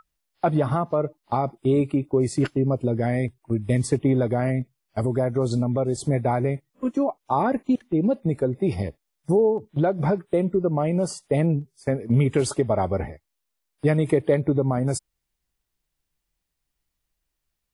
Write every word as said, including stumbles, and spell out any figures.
अब यहां पर आप ए की कोई सी कीमत लगाएं, कोई डेंसिटी लगाएं, एवोगाड्रोस नंबर इसमें डालें, तो जो आर की कीमत निकलती है वो लगभग ten to the minus ten metres के बराबर है, यानी कि टेन टू द माइनस